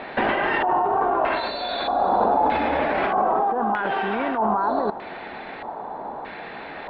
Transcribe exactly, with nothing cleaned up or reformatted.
Se Martín, no mames.